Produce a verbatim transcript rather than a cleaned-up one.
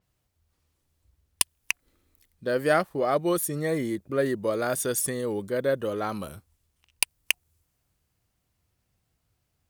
Ɖevia ƒo abo si nye ʋi kple yibɔ la sesɛ̃e wòge ɖe ɖɔ la me.